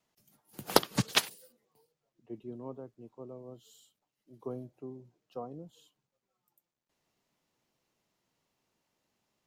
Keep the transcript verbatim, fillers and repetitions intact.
Did you know that Nicola was going to join us?